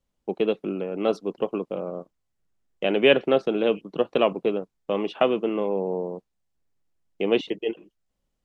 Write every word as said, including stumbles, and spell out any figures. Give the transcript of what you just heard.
وكده في ال- الناس بتروح له ك... يعني بيعرف ناس اللي هي بتروح تلعب وكده، فمش حابب انه يمشي الدنيا.